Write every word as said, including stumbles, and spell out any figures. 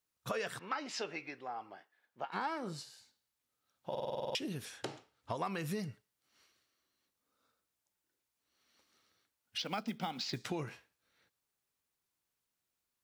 Koyach meisav higid lama. Va'az. Oh, shiv. Holam mevin. שמעתי פעם סיפור.